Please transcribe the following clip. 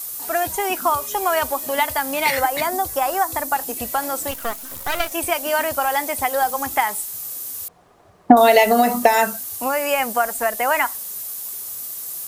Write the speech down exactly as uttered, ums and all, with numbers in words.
Aprovechó y dijo, yo me voy a postular también al Bailando, que ahí va a estar participando su hijo. Hola Chisi, aquí Barbie Corbalán te saluda, ¿cómo estás? Hola, ¿cómo estás? Muy bien, por suerte. Bueno,